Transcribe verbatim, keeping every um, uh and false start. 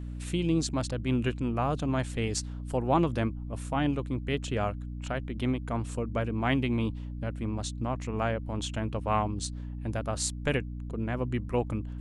Feelings must have been written large on my face, for one of them, a fine-looking patriarch, tried to give me comfort by reminding me that we must not rely upon strength of arms, and that our spirit could never be broken